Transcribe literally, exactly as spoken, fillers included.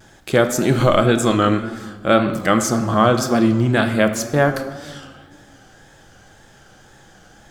Kerzen überall, sondern ähm, ganz normal. Das war die Nina Herzberg.